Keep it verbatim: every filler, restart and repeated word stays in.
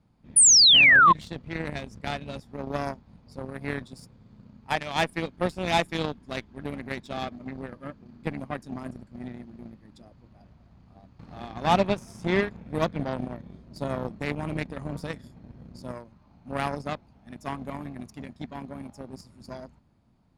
And our leadership here has guided us real well. So we're here just, I know, I feel, personally, I feel like we're doing a great job. I mean, we're getting the hearts and minds of the community, and we're doing a great job with that. Uh, a lot of us here grew up in Baltimore, so they want to make their home safe. So morale is up, and it's ongoing, and it's going to keep on going until this is resolved.